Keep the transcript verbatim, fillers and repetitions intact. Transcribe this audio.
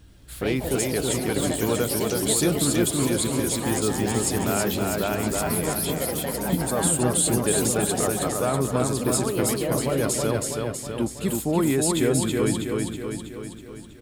Freitas, que é supervisora do Centro de Estudos e Pesquisas em Ensenagens da Ensenagens. Uns assuntos interessantes para tratarmos, mas especificamente a avaliação do que foi este ano de dois mil e dois.